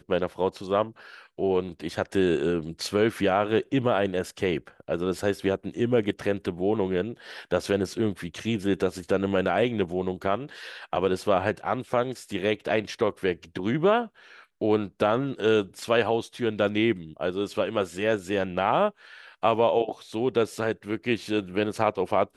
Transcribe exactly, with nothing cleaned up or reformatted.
mit meiner Frau zusammen und ich hatte ähm, zwölf Jahre immer ein Escape. Also das heißt, wir hatten immer getrennte Wohnungen, dass wenn es irgendwie kriselt, dass ich dann in meine eigene Wohnung kann. Aber das war halt anfangs direkt ein Stockwerk drüber und dann äh, zwei Haustüren daneben. Also es war immer sehr, sehr nah. Aber auch so, dass halt wirklich, äh, wenn es hart auf hart